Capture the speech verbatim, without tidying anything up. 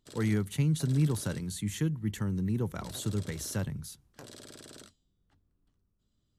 or you have changed the needle settings, you should return the needle valves to their base settings.